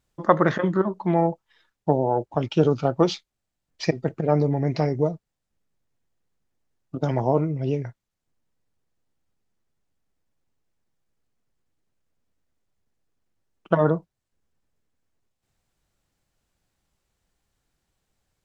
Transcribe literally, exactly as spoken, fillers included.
ropa, por ejemplo, como, o cualquier otra cosa, siempre esperando el momento adecuado, porque a lo mejor no llega. Claro,